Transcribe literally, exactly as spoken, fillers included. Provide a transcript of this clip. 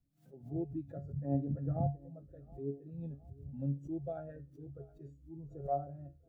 वो भी कर सकते हैं। ये पंजाब हुकूमत का एक बेहतरीन मंसूबा है। जो बच्चे स्कूलों से बाहर हैं